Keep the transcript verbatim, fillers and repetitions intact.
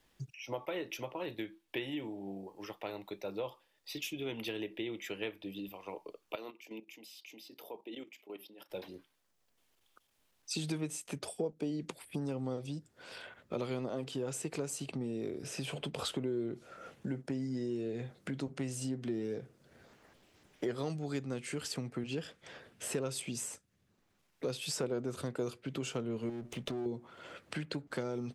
Tu m'as pas, tu m'as parlé de pays où, où genre par exemple que t'adores. Si tu devais me dire les pays où tu rêves de vivre, genre euh, par exemple tu me, tu me, tu me cites trois pays où tu pourrais finir ta vie. Si je devais te citer trois pays pour finir ma vie, alors il y en a un qui est assez classique, mais c'est surtout parce que le, le pays est plutôt paisible et, et rembourré de nature, si on peut dire, c'est la Suisse. La Suisse a l'air d'être un cadre plutôt chaleureux, plutôt, plutôt calme,